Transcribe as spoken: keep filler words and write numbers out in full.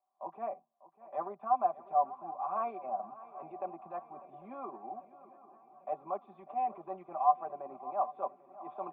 Okay, okay. Every time I have to tell them who I am and get them to connect with you as much as you can, because then you can offer them anything else. So if someone